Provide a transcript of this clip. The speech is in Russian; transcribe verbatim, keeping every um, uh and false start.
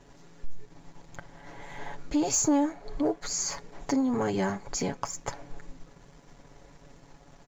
песня упс ты не моя текст